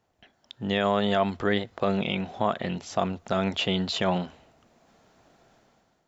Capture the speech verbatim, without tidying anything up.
Neo Yam Pri Png Eng Huat and Sam Tan Chin Siong